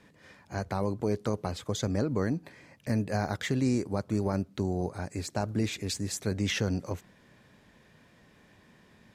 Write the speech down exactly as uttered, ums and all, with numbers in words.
Uh, tawag po ito Pasko sa Melbourne. And uh, actually, what we want to uh, establish is this tradition of